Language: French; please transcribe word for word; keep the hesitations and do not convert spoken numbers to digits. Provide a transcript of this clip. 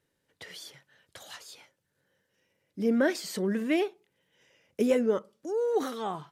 Deuxième, troisième. Les mains se sont levées et il y a eu un « Hurrah »